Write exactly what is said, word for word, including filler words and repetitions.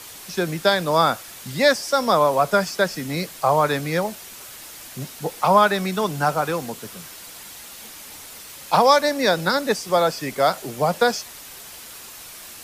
見たいのは、イエス様は私たちに憐れみを、憐れみの流れを持ってくる。憐れみはなんで素晴らしいか、私